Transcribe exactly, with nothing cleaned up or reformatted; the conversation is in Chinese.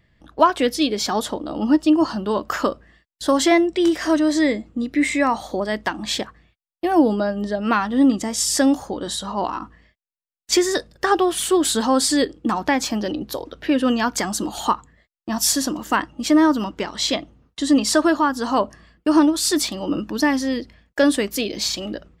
挖掘自己的小丑呢，我们会经过很多的课。首先第一课就是你必须要活在当下，因为我们人嘛，就是你在生活的时候啊，其实大多数时候是脑袋牵着你走的。譬如说你要讲什么话，你要吃什么饭，你现在要怎么表现，就是你社会化之后有很多事情我们不再是跟随自己的心的，